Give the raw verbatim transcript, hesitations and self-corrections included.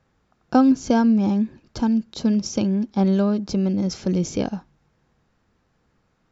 Ng Ser Miang Chan Chun Sing and Low Jimenez Felicia